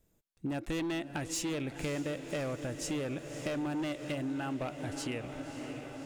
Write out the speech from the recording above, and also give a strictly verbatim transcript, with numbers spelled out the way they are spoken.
Nyathine achiel kende e ot achiel ema ne en namba achiel.